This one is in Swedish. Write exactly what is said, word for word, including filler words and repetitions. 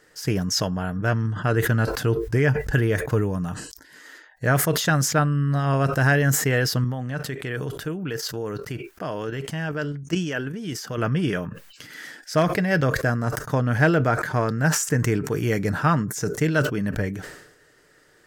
sensommaren. Vem hade kunnat tro det pre-corona? Jag har fått känslan av att det här är en serie som många tycker är otroligt svår att tippa, och det kan jag väl delvis hålla med om. Saken är dock den att Connor Hellebuyck har nästintill på egen hand sett till att Winnipeg